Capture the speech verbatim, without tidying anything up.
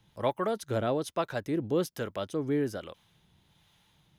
रोकडोच घरा वचपाखातीर बस धरपाचो वेळ जालो.